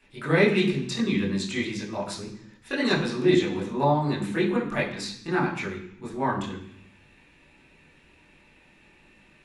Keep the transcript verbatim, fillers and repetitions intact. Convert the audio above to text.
He gravely continued in his duties at Locksley, filling up his leisure with long and frequent practice in archery with Warrenton.